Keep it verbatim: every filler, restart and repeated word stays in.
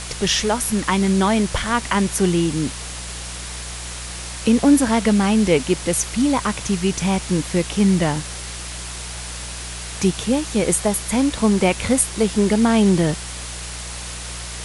beschlossen, einen neuen Park anzulegen. In unserer Gemeinde gibt es viele Aktivitäten für Kinder. Die Kirche ist das Zentrum der christlichen Gemeinde.